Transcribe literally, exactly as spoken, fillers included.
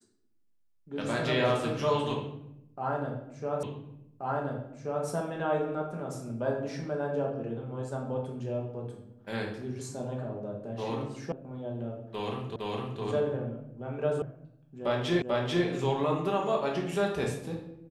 Ya bence Görüşünden yardımcı bahsediyorum. oldum. Aynen. Şu an aynen. Şu an sen beni aydınlattın aslında. Ben düşünmeden cevap veriyordum. O yüzden Batum cevap Batum. Evet. Gürcistan'a kaldı hatta Doğru. şeyimiz. Şu aklıma geldi abi. Doğru. Doğru. Doğru. Güzel ilerliyorum. Ben biraz cevaplayınca Bence cevaplayınca bence zorlandın ama bence güzel testti.